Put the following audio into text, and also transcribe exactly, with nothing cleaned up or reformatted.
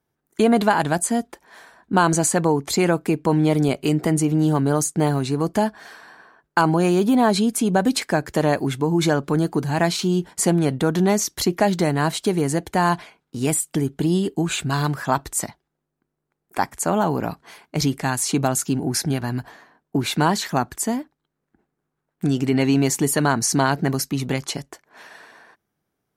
Je mi dvacet dva, mám za sebou tři roky poměrně intenzivního milostného života a moje jediná žijící babička, které už bohužel poněkud haraší, se mě dodnes při každé návštěvě zeptá, jestli prý už mám chlapce. Tak co, Lauro, říká s šibalským úsměvem, už máš chlapce? Nikdy nevím, jestli se mám smát nebo spíš brečet.